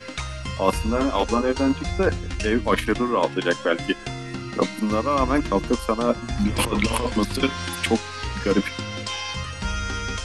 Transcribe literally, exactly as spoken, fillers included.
Aslında ablan evden çıksa ev aşırı rahatlayacak belki. Bunlara rağmen kalkıp sana laf atması çok garip.